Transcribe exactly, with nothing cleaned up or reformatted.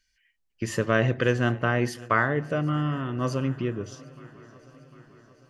que você vai representar a Esparta na, nas Olimpíadas.